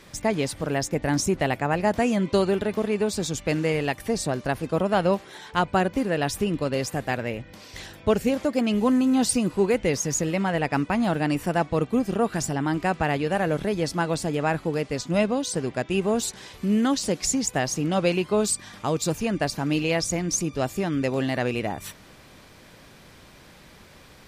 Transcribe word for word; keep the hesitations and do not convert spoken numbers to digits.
calles por las que transita la cabalgata y en todo el recorrido se suspende el acceso al tráfico rodado a partir de las cinco de esta tarde. Por cierto que ningún niño sin juguetes es el lema de la campaña organizada por Cruz Roja Salamanca para ayudar a los Reyes Magos a llevar juguetes nuevos, educativos, no sexistas y no bélicos a ochocientas familias en situación de vulnerabilidad.